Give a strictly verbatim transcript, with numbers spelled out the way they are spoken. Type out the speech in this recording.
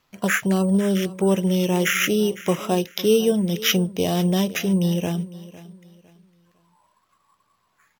основной сборной России по хоккею на чемпионате мира.